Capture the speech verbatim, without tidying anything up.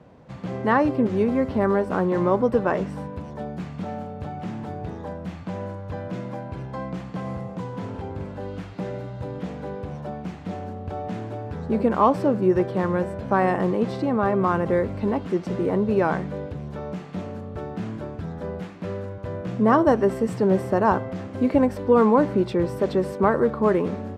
Now you can view your cameras on your mobile device. You can also view the cameras via an H D M I monitor connected to the N V R. Now that the system is set up, you can explore more features such as smart recording,